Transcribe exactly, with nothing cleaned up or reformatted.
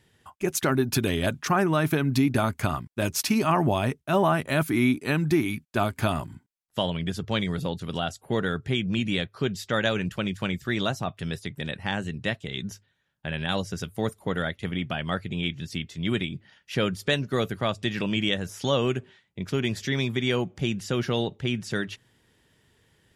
Get started today at try life M D dot com. That's T R Y L I F E M D dot com. Following disappointing results over the last quarter, paid media could start out in twenty twenty-three less optimistic than it has in decades. An analysis of fourth quarter activity by marketing agency Tinuiti showed spend growth across digital media has slowed, including streaming video, paid social, paid search,